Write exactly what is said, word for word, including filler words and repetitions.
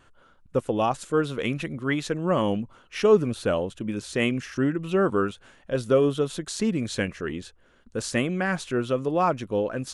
The philosophers of ancient Greece and Rome show themselves to be the same shrewd observers as those of succeeding centuries, the same masters of the logical and